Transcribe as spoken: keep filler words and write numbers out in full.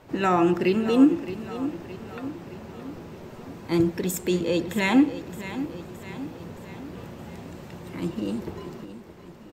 long green bean and crispy eggplant right here.